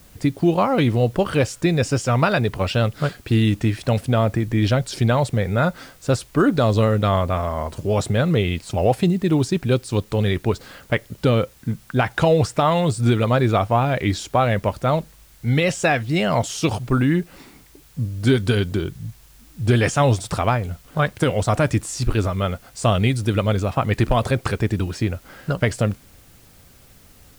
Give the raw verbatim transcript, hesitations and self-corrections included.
tes coureurs, ils vont pas rester nécessairement l'année prochaine. Ouais. Puis tes, ton, tes, tes gens que tu finances maintenant, ça se peut que dans, un, dans, dans trois semaines, mais tu vas avoir fini tes dossiers, puis là, tu vas te tourner les pouces. Fait que t'as, la constance du développement des affaires est super importante, mais ça vient en surplus de, de, de, de l'essence du travail. Là. Ouais. On s'entend, tu es ici présentement. Là. Ça en est du développement des affaires, mais tu n'es pas en train de traiter tes dossiers. Là. Non. Fait que c'est un